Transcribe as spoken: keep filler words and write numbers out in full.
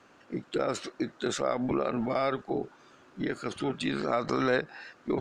इक्तिसाबुल अनवार को ये खसूसी हासिल है कि